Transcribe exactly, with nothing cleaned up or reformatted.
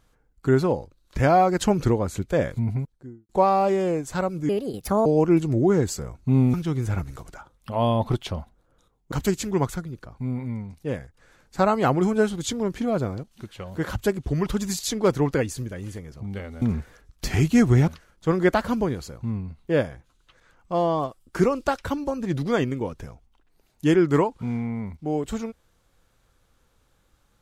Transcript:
그래서 대학에 처음 들어갔을 때 그 과의 사람들이 저를 좀 오해했어요. 음. 상적인 사람인가 보다. 아, 그렇죠. 갑자기 친구를 막 사귀니까. 음, 음. 예. 사람이 아무리 혼자 있어도 친구는 필요하잖아요. 그렇죠. 그 갑자기 보물 터지듯이 친구가 들어올 때가 있습니다. 인생에서. 네네. 음. 되게 외약. 저는 그게 딱 한 번이었어요. 음. 예. 어, 그런 딱 한 번들이 누구나 있는 것 같아요. 예를 들어 음. 뭐 초중